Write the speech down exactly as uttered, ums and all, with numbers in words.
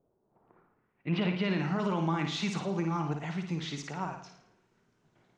And yet again, in her little mind, she's holding on with everything she's got.